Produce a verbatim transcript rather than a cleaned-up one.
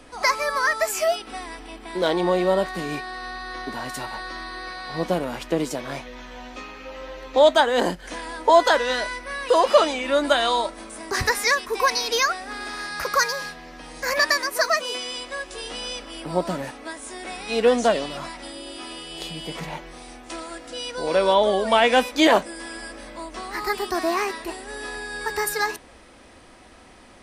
何も言わなくていい。大丈夫。蛍は一人じゃない。蛍、蛍、どこにいるんだよ。私はここにいるよ。ここに、あなたのそばに。蛍、いるんだよな。聞いてくれ。俺はお前が好きだ。あなたと出会えて、私は